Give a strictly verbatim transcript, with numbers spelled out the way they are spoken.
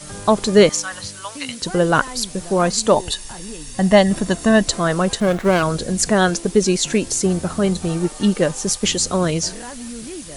After this, I let a longer interval elapse before I stopped, and then for the third time I turned round and scanned the busy street scene behind me with eager, suspicious eyes.